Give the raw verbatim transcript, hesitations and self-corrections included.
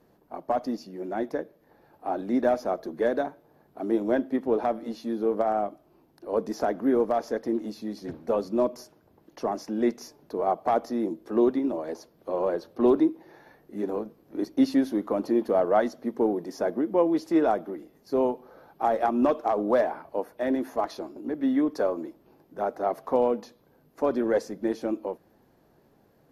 Our party is united. Our leaders are together. I mean, when people have issues over or disagree over certain issues, it does not translate to our party imploding or, es or exploding. You know, issues will continue to arise. People will disagree, but we still agree. So I am not aware of any faction, maybe you tell me, that have called for the resignation of